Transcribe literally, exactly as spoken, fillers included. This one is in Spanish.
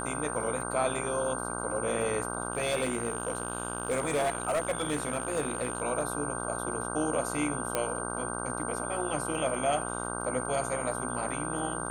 tint de colores cálidos y colores pasteles y esas cosas. Pero mira, ahora que me mencionaste el, el color azul, azul oscuro, así, un, estoy pensando en un azul, la verdad, tal vez pueda ser el azul marino,